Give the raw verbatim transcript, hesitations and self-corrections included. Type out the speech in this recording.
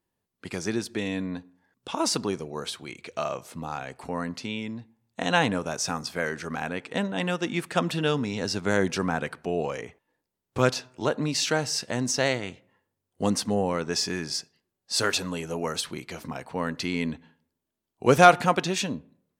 because it has been possibly the worst week of my quarantine. And I know that sounds very dramatic, and I know that you've come to know me as a very dramatic boy. But let me stress and say, once more, this is certainly the worst week of my quarantine without competition.